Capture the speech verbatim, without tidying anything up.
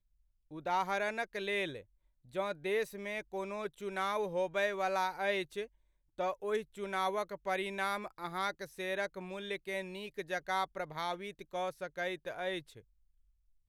उदाहरणक लेल, जँ देशमे कोनो चुनाव होबयवला अछि, तऽ ओहि चुनावक परिणाम अहाँक शेयरक मूल्यकेँ नीक जकाँ प्रभावित कऽ सकैत अछि।